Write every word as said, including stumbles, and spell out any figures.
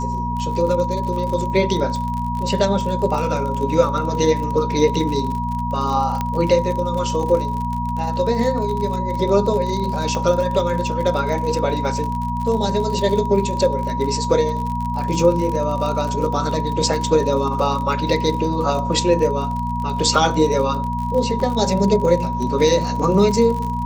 সত্যি কথা বলতে তুমি প্রচুর ক্রিয়েটিভ আছো, তো সেটা আমার শুনে খুব ভালো লাগলো। যদিও আমার মধ্যে এমন কোনো ক্রিয়েটিভ নেই বা ওই টাইপের কোনো আমার শখও নেই, তবে হ্যাঁ ওই মানে কি বলতো এই সকালবেলা একটু আমার একটা ছোট একটা বাগান রয়েছে বাড়ির কাছে, তো মাঝে মাঝে সেটাকে পরিচর্যা করে থাকি। বিশেষ করে একটু জল দিয়ে দেওয়া বা গাছগুলো পাতাটাকে একটু সাইজ করে দেওয়া বা মাটিটাকে একটু খুশলে দেওয়া বা একটু সার দিয়ে দেওয়া, তো সেটা মাঝে মধ্যে করে থাকি। তবে মনে হয় যে